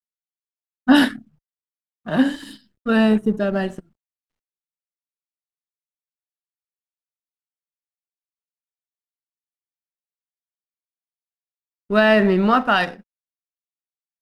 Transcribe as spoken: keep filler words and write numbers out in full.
Ouais, c'est pas mal ça. Ouais, mais moi, par